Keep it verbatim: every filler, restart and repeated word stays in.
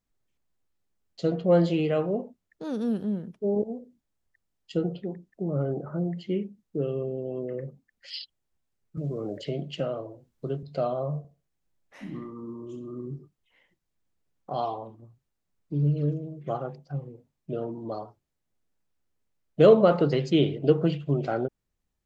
전통 한식이라고? 응, 응, 응. 또, 전통 한- 한식? 그, 이거는 진짜 어렵다. 음, 아, 음, 마라탕, 매운맛. 매운맛도 되지? 넣고 싶으면 다 넣어.